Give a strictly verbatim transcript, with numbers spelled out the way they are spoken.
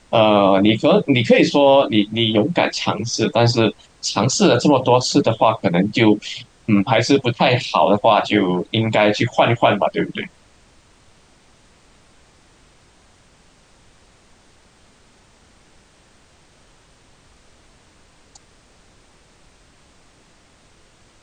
呃，你可你可以说你你勇敢尝试，但是尝试了这么多次的话，可能就嗯还是不太好的话，就应该去换一换吧，对不对？